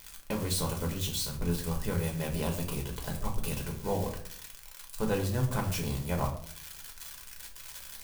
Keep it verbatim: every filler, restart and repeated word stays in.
Every sort of religious and political theory may be advocated and propagated abroad, for there is no country in Europe